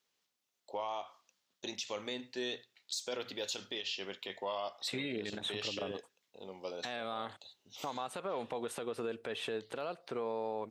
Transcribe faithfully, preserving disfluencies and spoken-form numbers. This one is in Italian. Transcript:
Qua principalmente spero ti piaccia il pesce, perché qua se sì, non nessun pesce, problema. Non va da nessuna eh, ma... parte. No, ma sapevo un po' questa cosa del pesce. Tra l'altro